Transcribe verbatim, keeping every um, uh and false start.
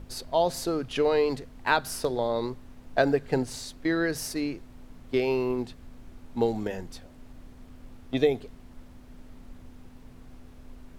also joined Absalom, and the conspiracy gained momentum. You think